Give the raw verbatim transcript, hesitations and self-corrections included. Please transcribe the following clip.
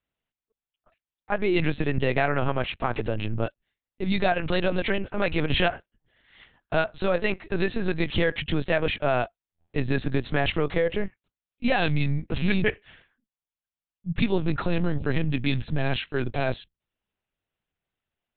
I'd be interested in Dig. I don't know how much Pocket Dungeon, but if you got it and played it on the train, I might give it a shot. Uh, so I think this is a good character to establish. Uh, is this a good Smash Bros. Character? Yeah, I mean, people have been clamoring for him to be in Smash for the past